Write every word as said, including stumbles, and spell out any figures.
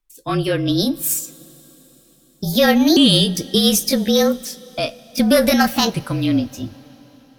on your needs. Your need is to build uh, to build an authentic community.